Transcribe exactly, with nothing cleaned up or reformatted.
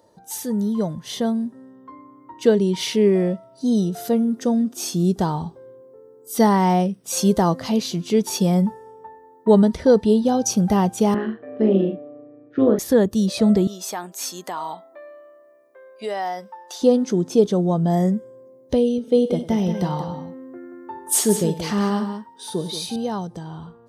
赐你永生。这里是一分钟祈祷。在祈祷开始之前，我们特别邀请大家为若瑟弟兄的意向祈祷。愿天主借着我们卑微的代祷，赐给他所需要的